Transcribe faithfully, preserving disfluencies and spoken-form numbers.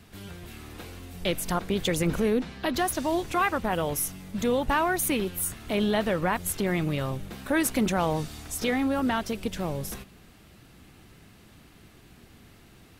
Its top features include adjustable driver pedals, dual power seats, a leather-wrapped steering wheel, cruise control, steering wheel mounted controls,